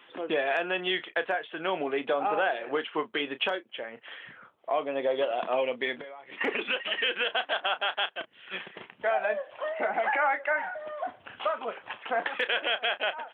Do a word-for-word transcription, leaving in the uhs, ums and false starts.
Yeah, and then you attach the normal lead onto oh, there, yeah. which would be the choke chain. I'm going to go get that. Hold on, be a bit back. Go on then. Go, go. Go, boy.